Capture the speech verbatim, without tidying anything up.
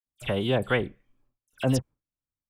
Okay, yeah, great. And if